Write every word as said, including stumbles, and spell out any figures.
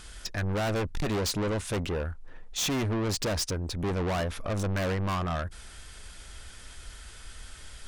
and rather piteous little figure, she who was destined to be the wife of the merry monarch.